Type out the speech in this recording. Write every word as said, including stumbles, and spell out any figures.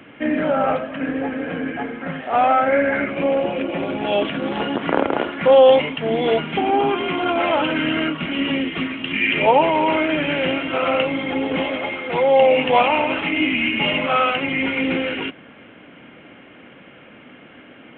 알고 보고 보나니 오해가 오와